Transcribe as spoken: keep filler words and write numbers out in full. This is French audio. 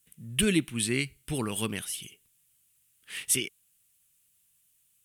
de l'épouser pour le remercier. C'est